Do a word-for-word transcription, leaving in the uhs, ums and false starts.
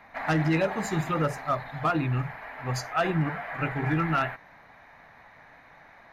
Al llegar con sus flotas a Valinor, los Ainur recurrieron a